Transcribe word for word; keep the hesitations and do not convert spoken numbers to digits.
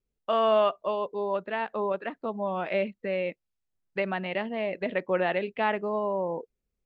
O, o, u otra, u otras como este, de maneras de, de recordar el cargo